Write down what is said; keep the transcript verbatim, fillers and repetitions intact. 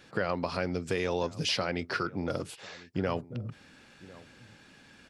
ground behind the veil of the shiny curtain of, you know,